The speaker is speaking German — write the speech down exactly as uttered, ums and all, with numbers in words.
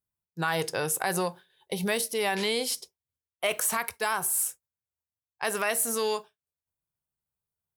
Neid ist. Also ich möchte ja nicht exakt das. Also weißt du, so